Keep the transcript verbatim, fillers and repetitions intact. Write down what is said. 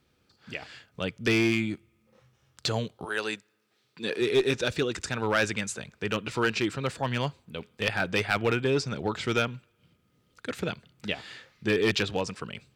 Yeah. Like, they don't really... It, it, I feel like it's kind of a rise against thing. They don't differentiate from their formula. Nope. They have, they have what it is, and it works for them. Good for them. Yeah. It just wasn't for me.